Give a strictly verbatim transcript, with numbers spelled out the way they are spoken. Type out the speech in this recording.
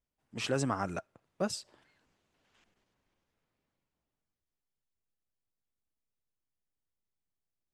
مش لازم اعلق بس.